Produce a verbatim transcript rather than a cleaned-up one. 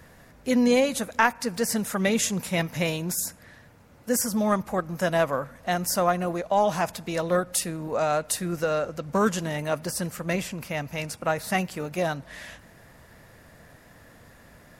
In the age of active disinformation campaigns, this is more important than ever, and so I know we all have to be alert to uh, to the, the burgeoning of disinformation campaigns, but I thank you again